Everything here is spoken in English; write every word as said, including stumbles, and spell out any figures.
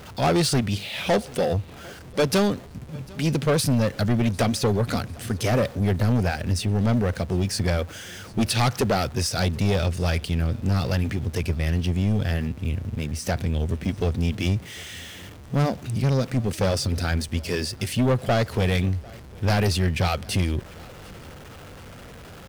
obviously be helpful, but don't be the person that everybody dumps their work on. Forget it. We are done with that. And as you remember, a couple of weeks ago, we talked about this idea of like, you know, not letting people take advantage of you and, you know, maybe stepping over people if need be. Well, you got to let people fail sometimes, because if you are quiet quitting, that is your job to